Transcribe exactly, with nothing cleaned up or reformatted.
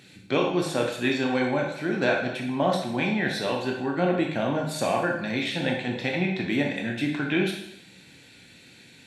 built with subsidies, and we went through that, but you must wean yourselves if we're going to become a sovereign nation and continue to be an energy producer.